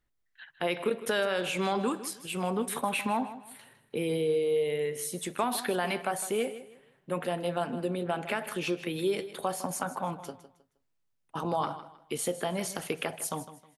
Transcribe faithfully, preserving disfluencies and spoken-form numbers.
Ah, écoute, euh, je m'en doute, je m'en doute franchement. Et si tu penses que l'année passée, donc l'année vingt deux mille vingt-quatre, je payais trois cent cinquante par mois. Et cette année, ça fait quatre cents.